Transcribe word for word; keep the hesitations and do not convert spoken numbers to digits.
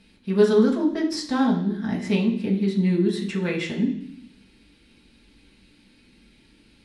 He was a little bit stunned, I think, in his new situation.